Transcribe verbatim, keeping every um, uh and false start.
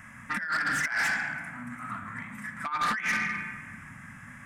Repairman inspection. Concrete.